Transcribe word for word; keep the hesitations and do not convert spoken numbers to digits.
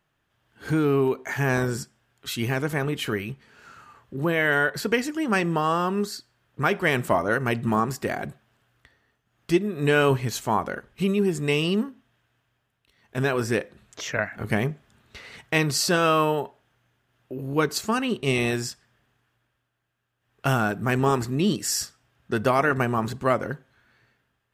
who has, she has a family tree where, so basically my mom's, my grandfather, my mom's dad, didn't know his father. He knew his name, and that was it. Sure. Okay? And so what's funny is uh, my mom's niece, the daughter of my mom's brother,